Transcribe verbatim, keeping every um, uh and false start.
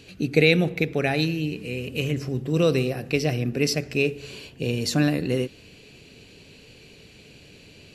Y creemos que por ahí eh, es el futuro de aquellas empresas que eh, son... La, le,